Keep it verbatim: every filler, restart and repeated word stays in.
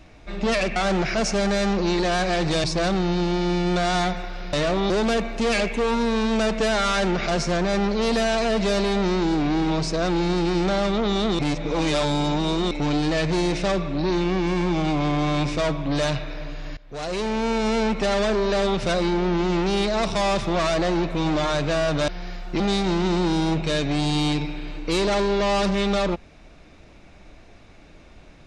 متعكم حسنا إلى أجل مسمى يمتعكم متاعا حسنا إلى أجل مسمى يؤتي كل ذي فضل فضله وإن تولوا فإني أخاف عليكم عذاب يوم كبير إلى الله مر